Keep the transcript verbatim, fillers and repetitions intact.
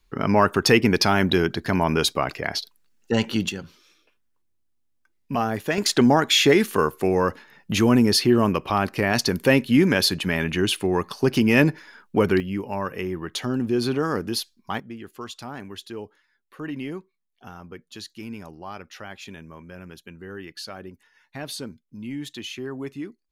uh, Mark, for taking the time to, to come on this podcast. Thank you, Jim. My thanks to Mark Schaefer for joining us here on the podcast. And thank you, message managers, for clicking in. Whether you are a return visitor or this might be your first time, we're still pretty new, uh, but just gaining a lot of traction and momentum has been very exciting. Have some news to share with you.